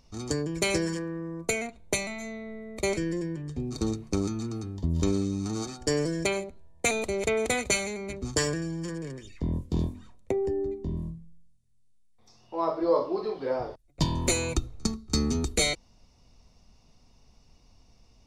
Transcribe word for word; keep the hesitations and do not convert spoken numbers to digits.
Vamos abrir o agudo e o grave.